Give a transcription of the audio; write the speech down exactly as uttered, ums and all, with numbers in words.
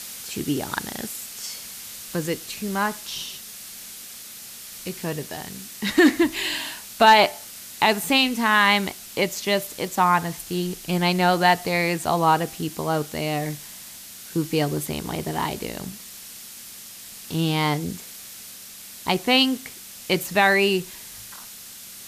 to be honest. Was it too much? It could have been. But at the same time, it's just, it's honesty. And I know that there's a lot of people out there who feel the same way that I do. And I think it's very